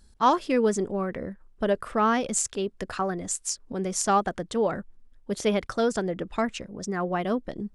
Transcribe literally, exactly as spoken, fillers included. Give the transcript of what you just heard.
All here was in order, but a cry escaped the colonists when they saw that the door, which they had closed on their departure, was now wide open.